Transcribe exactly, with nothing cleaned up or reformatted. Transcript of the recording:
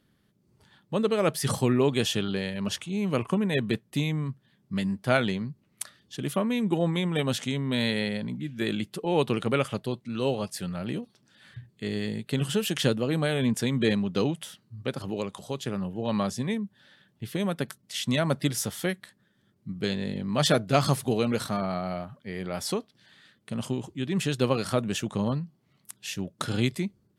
בוא נדבר על הפסיכולוגיה של משקיעים ועל כל מיני היבטים מנטליים, שלפעמים גורמים למשקיעים, אני אגיד, לטעות או לקבל החלטות לא רציונליות, כי אני חושב שכשהדברים האלה נמצאים במודעות, בטח עבור הלקוחות שלנו, עבור המאזינים, לפעמים אתה שנייה מטיל ספק במה שהדחף גורם לך לעשות, כי אנחנו יודעים שיש דבר אחד בשוק ההון, שהוא קריטי,